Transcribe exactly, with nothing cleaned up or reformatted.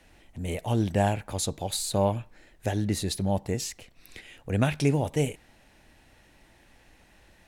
med alder, hva som passer, veldig systematisk. Og det merkelige var at det